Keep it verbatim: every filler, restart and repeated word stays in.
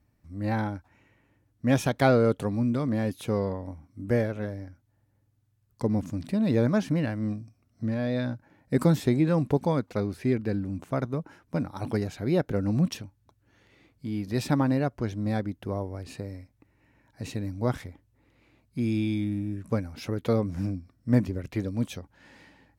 me ha, me ha sacado de otro mundo, me ha hecho ver eh, cómo funciona. Y además, mira, me ha, he conseguido un poco traducir del lunfardo. Bueno, algo ya sabía, pero no mucho. Y de esa manera pues me he habituado a ese, a ese lenguaje. Y bueno, sobre todo me he divertido mucho.